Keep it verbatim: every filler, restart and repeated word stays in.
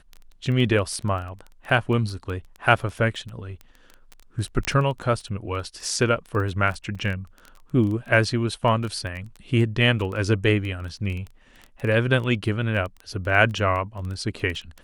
Jimmie Dale smiled, half whimsically, half affectionately, whose paternal custom it was to sit up for his Master Jim, who, as he was fond of saying, he had dandled as a baby on his knee, had evidently given it up as a bad job on this occasion